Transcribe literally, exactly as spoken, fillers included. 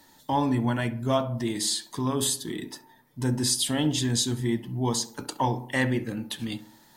Only when I got this close to it, that the strangeness of it was at all evident to me.